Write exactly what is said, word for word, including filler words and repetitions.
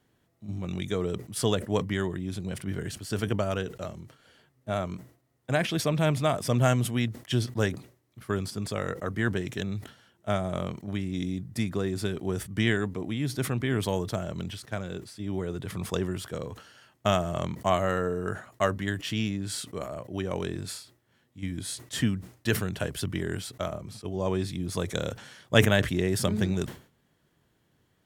when we go to select what beer we're using, we have to be very specific about it. Um, um, and actually, sometimes not. Sometimes we just, like, for instance, our, our beer bacon, uh, we deglaze it with beer, but we use different beers all the time and just kind of see where the different flavors go. Um, our our beer cheese, uh, we always use two different types of beers. Um, so we'll always use like a like an I P A, something mm-hmm. that